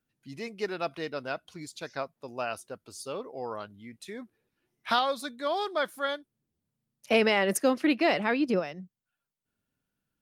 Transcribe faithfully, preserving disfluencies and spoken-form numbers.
If you didn't get an update on that, please check out the last episode or on YouTube. How's it going, my friend? Hey, man, it's going pretty good. How are you doing?